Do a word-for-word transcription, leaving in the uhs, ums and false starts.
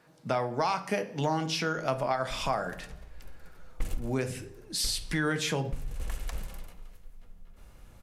the rocket launcher of our heart with spiritual